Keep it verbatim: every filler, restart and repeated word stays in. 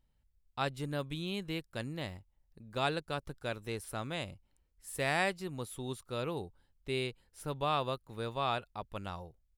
अजनबियें दे कन्नै गल्ल-कत्थ करदे समें सैह्‌ज मसूस करो ते सभावक व्यहार अपनाओ।